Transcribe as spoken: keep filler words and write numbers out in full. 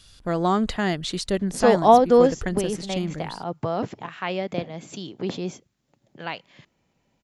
For a long time, she stood in silence so all before those the princess's wavelengths chambers. That are above are higher than a C, which is like